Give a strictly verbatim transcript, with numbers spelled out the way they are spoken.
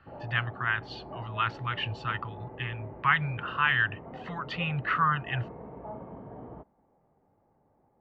to Democrats over the last election cycle, and Biden hired fourteen current and